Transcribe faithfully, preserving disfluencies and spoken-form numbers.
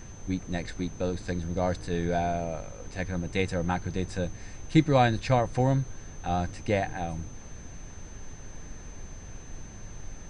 week, next week, both things in regards to uh, Techonomic data or macro data. Keep your eye on the chart forum uh, to get um,